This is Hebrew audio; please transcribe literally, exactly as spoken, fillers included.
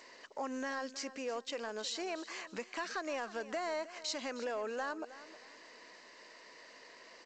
עונה על ציפיות של אנשים, וכך אני אוודא שהם לעולם